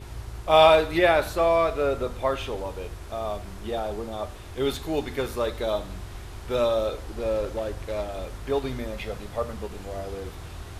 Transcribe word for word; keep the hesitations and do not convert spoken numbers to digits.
Uh, yeah, I saw the the partial of it. Um, yeah, I went out. It was cool because like um, the the like uh, building manager of the apartment building where I live,